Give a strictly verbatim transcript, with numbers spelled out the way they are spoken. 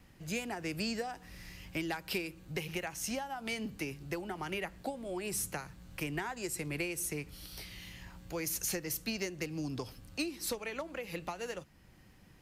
llena de vida, en la que desgraciadamente de una manera como esta, que nadie se merece, pues se despiden del mundo. Y sobre el hombre, el padre de los